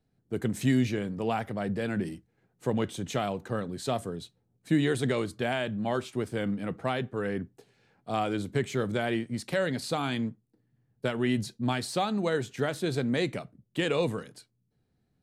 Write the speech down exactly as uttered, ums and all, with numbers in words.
the confusion, the lack of identity from which the child currently suffers. A few years ago, his dad marched with him in a pride parade. Uh, there's a picture of that. He, he's carrying a sign that reads, "My son wears dresses and makeup. Get over it."